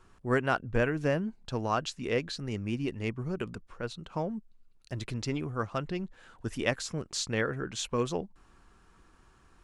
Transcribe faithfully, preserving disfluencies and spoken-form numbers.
Were it not better, then, to lodge the eggs in the immediate neighborhood of the present home, and to continue her hunting with the excellent snare at her disposal?